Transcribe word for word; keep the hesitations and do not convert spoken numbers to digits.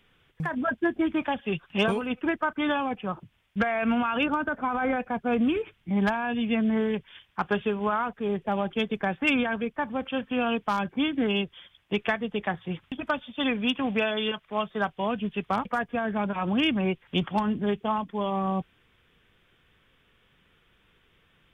Quatre voitures qui étaient cassées. Et on voulait tous les papiers de la voiture. Ben, mon mari rentre à travailler à quatre heures trente. Et là, il vient me apercevoir que sa voiture était cassée. Il y avait quatre voitures sur le parking et les quatre étaient cassées. Je ne sais pas si c'est le vitre ou bien il a forcé la porte, je ne sais pas. Il est parti à la gendarmerie, mais il prend le temps pour...